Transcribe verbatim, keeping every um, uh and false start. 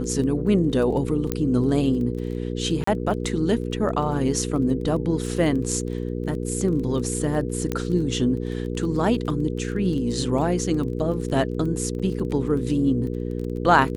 in a window overlooking the lane. She had but to lift her eyes from the double fence, that symbol of sad seclusion, to light on the trees rising above that unspeakable ravine, black